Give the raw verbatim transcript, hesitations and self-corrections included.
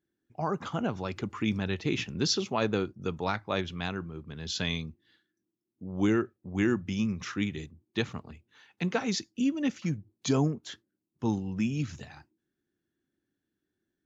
are kind of like a premeditation. This is why the, the Black Lives Matter movement is saying we're we're being treated differently. And guys, even if you don't believe that,